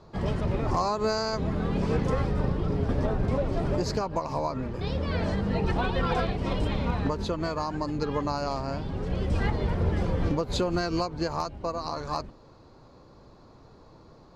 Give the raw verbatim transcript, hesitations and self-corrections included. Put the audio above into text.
और इसका बढ़ावा मिले। बच्चों ने राम मंदिर बनाया है, बच्चों ने लव जिहाद पर आघात